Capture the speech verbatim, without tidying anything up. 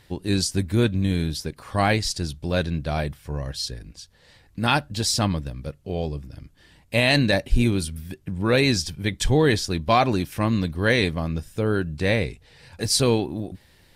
is the good news that Christ has bled and died for our sins. Not just some of them, but all of them. And that he was v- raised victoriously, bodily, from the grave on the third day. So